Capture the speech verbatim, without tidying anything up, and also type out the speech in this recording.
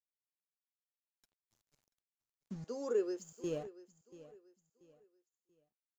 Дуры вы все!